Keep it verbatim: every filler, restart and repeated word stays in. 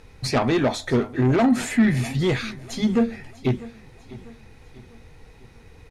observé lorsque l'enfuvirtide est